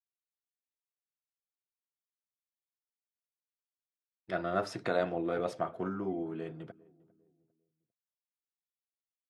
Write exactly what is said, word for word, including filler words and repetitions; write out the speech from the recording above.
يعني انا نفس الكلام والله، بسمع كله لان